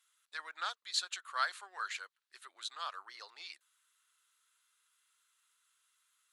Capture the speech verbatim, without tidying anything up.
There would not be such a cry for worship if it was not a real need.